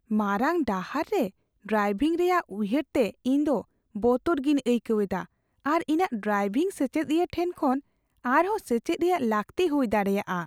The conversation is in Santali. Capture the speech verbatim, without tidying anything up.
ᱢᱟᱨᱟᱝ ᱰᱟᱦᱟᱨ ᱨᱮ ᱰᱨᱟᱭᱵᱷᱤᱝ ᱨᱮᱭᱟᱜ ᱩᱭᱦᱟᱹᱨᱛᱮ ᱤᱧ ᱫᱚ ᱵᱚᱛᱚᱨ ᱜᱤᱧ ᱟᱹᱭᱠᱟᱹᱣ ᱮᱫᱟ ᱟᱨ ᱤᱧᱟᱹᱜ ᱰᱨᱟᱭᱵᱷᱤᱝ ᱥᱮᱪᱮᱫᱤᱭᱟᱹ ᱴᱷᱮᱱ ᱠᱷᱚᱱ ᱟᱨᱦᱚᱸ ᱥᱮᱪᱮᱫ ᱨᱮᱭᱟᱜ ᱞᱟᱹᱠᱛᱤ ᱦᱩᱭ ᱫᱟᱲᱮᱭᱟᱜᱼᱟ ᱾